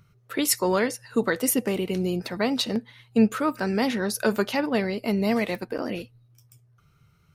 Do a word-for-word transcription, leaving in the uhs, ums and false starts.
Preschoolers who participated in the intervention improved on measures of vocabulary and narrative ability.